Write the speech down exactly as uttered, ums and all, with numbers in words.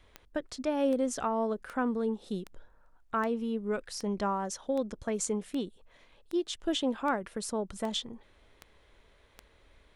But today it is all a crumbling heap. Ivy, rooks, and daws hold the place in fee, each pushing hard for sole possession.